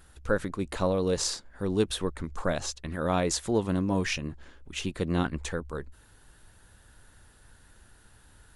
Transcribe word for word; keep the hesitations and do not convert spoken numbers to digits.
perfectly colorless. Her lips were compressed, and her eyes full of an emotion which he could not interpret.